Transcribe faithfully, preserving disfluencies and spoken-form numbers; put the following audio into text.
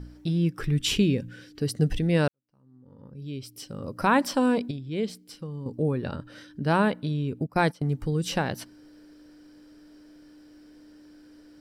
и ключи. То есть, например, есть Катя и есть Оля, да, и у Кати не получается